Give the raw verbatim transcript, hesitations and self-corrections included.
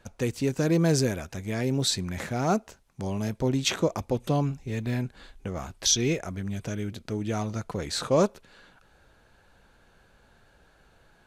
A teď je tady mezera, tak já ji musím nechat, volné políčko a potom jeden, dva, tři, aby mě tady to udělalo takový schod.